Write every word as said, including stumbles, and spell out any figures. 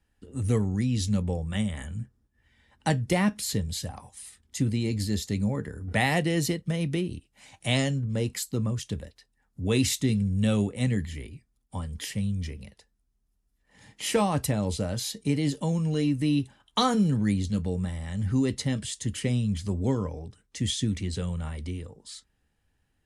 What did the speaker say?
the reasonable man, adapts himself to the existing order, bad as it may be, and makes the most of it, wasting no energy on changing it. Shaw tells us it is only the unreasonable man who attempts to change the world to suit his own ideals.